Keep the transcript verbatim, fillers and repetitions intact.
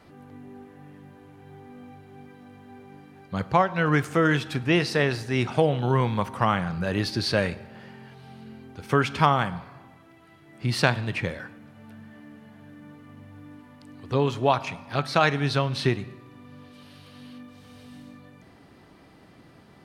My partner refers to this as the homeroom of Cryon. That is to say, the first time he sat in the chair with those watching outside of his own city.